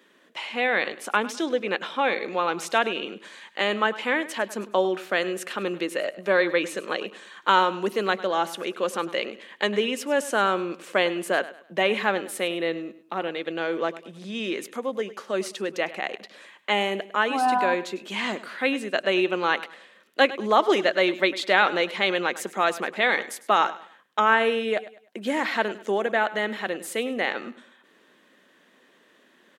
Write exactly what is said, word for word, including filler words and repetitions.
parents, I'm still living at home while I'm studying, and my parents had some old friends come and visit very recently, um, within like the last week or something. And these were some friends that they haven't seen in, I don't even know, like years, probably close to a decade. And I used wow. to go to, yeah, crazy that they even like, like lovely that they reached out and they came and like surprised my parents. But I, yeah, hadn't thought about them, hadn't seen them.